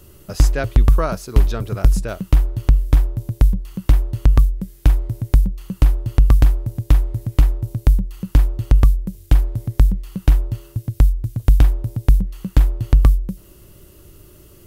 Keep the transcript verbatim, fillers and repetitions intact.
a step you press, it'll jump to that step.